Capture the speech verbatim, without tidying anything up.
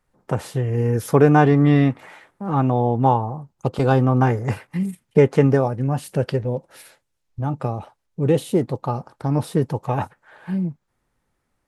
私、それなりに、あの、まあ、かけがえのない経験ではありましたけど、なんか、嬉しいとか、楽しいとか、